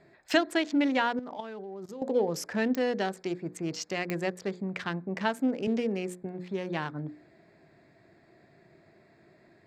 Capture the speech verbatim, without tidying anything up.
vierzig Milliarden Euro, so groß könnte das Defizit der gesetzlichen Krankenkassen in den nächsten vier Jahren